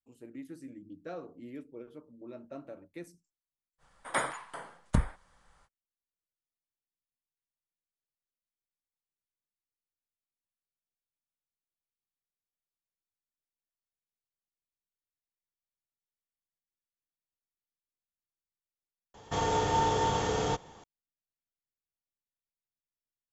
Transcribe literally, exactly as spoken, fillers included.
su servicio es ilimitado y ellos por eso acumulan tanta riqueza.